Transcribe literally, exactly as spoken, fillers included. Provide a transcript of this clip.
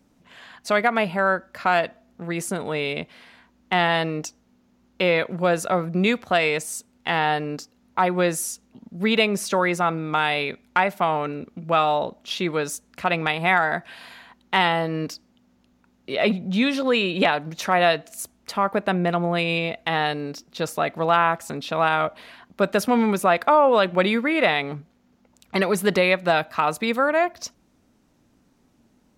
So I got my hair cut recently, and it was a new place, and I was reading stories on my iPhone while she was cutting my hair. And I usually, yeah, try to talk with them minimally and just like relax and chill out. But this woman was like, oh, like, what are you reading? And it was the day of the Cosby verdict.